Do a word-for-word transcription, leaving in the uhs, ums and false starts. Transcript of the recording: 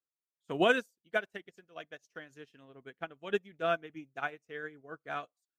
So what is you gotta take us into, like, this transition a little bit, kind of what have you done, maybe dietary, workouts,